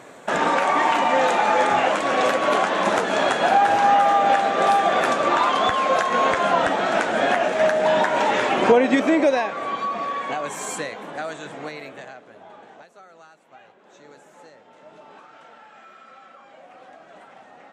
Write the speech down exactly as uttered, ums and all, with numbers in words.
What did you think of that? That was sick. That was just waiting to happen. I saw her last fight. She was sick.